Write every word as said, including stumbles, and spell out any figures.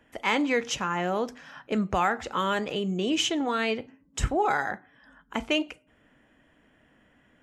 and your child embarked on a nationwide tour. I think